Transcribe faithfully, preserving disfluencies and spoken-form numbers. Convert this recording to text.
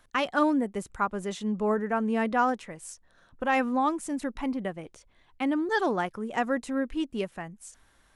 I own that this proposition bordered on the idolatrous, but I have long since repented of it, and am little likely ever to repeat the offense.